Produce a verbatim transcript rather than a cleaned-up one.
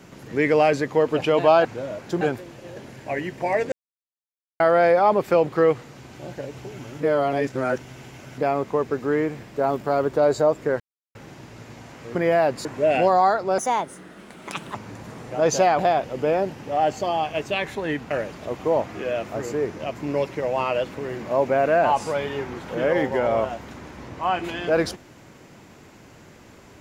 Legalize it, corporate Joe Biden. Two men. Are you part of it? All right, I'm a film crew. Okay, cool, man. Here on eighth Right. Down with corporate greed, down with privatized healthcare. Too many ads. More art, less ads. Nice hat. hat. A band? Uh, I saw. It's actually Barrett. Oh, cool. Yeah, for, I see. Up from North Carolina. That's where he oh, badass. operated. Was there you go. All, all right, man. That